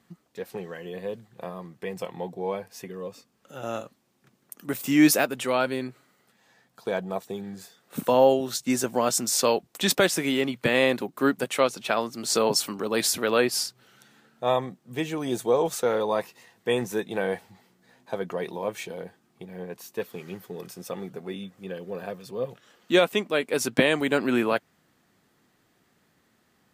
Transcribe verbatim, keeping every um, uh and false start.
Definitely Radiohead. Um, bands like Mogwai, Sigur Rós. Uh, Refused, At the Drive-In. Cloud Nothings. Foals, Years of Rice and Salt. Just basically any band or group that tries to challenge themselves from release to release. Um, visually as well, so like bands that, you know, have a great live show. You know, it's definitely an influence and something that we, you know, want to have as well. Yeah, I think like as a band we don't really like